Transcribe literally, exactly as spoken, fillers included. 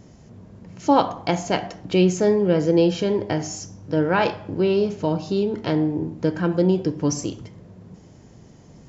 Ford accepted Jason's resignation as the right way for him and the company to proceed